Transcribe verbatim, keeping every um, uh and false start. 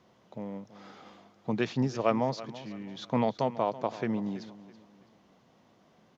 qu'on qu'on définisse vraiment ce que tu, ce qu'on entend par, par féminisme.